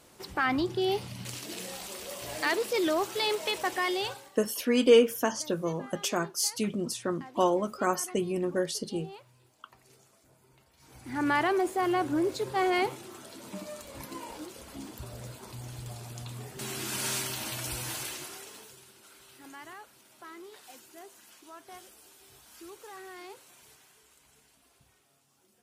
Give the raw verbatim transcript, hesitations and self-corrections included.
पानी के अब इसे लो फ्लेम पे पका लें। The three-day festival attracts students from all across the university. हमारा मसाला भुन चुका है। हमारा पानी एग्जॉस्ट वाटर सूख रहा है।